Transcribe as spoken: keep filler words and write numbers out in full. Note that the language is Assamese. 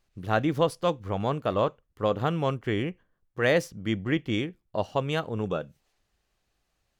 ভ্লাদিভষ্টক ভ্ৰমণকালত প্ৰধানমন্ত্ৰীৰ প্ৰেছ বিবৃতিৰ অসমীয়া অনুবাদ